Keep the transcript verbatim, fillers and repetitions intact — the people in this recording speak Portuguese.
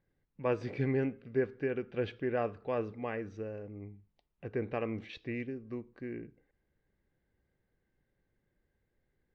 Basicamente devo ter transpirado quase mais a, a tentar me vestir do que